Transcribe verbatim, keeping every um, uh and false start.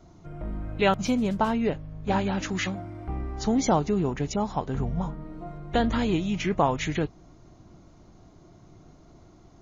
两千年八月，丫丫出生，从小就有着姣好的容貌，但她也一直保持着